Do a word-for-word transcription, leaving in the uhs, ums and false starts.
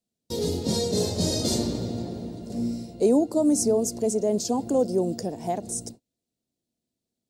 E U-Kommissionspräsident Jean-Claude Juncker herzt.